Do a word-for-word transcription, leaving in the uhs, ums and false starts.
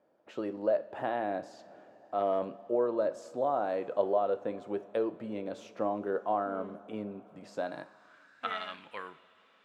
actually let pass um, or let slide a lot of things without being a stronger arm in the Senate um, or